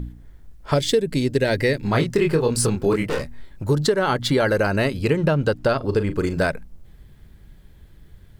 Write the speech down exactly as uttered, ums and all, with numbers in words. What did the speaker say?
ஹர்ஷருக்கு எதிராக மைத்திரக வம்சம் போரிட குர்ஜரா ஆட்சியாளரான இரண்டாம் தத்தா உதவி புரிந்தார்.